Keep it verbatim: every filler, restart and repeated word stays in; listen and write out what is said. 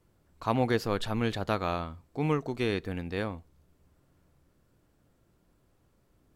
감옥에서 잠을 자다가 꿈을 꾸게 되는데요.